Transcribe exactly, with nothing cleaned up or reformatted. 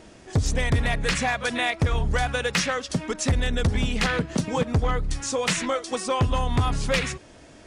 Standing at the tabernacle, rather the church, pretending to be hurt, wouldn't work, so a smirk was all on my face.